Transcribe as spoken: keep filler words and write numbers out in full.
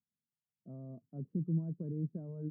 अ, Akshay Kumar, Paresh Rawal